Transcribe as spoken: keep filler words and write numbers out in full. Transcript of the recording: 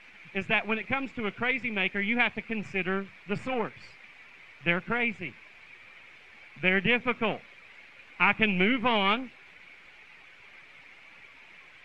is that when it comes to a crazy maker, you have to consider the source. They're crazy. They're difficult. I can move on.